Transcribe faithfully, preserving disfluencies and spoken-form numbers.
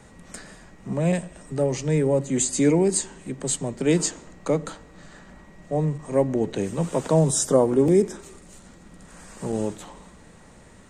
мы должны его отъюстировать и посмотреть, как он работает. Но пока он стравливает, вот,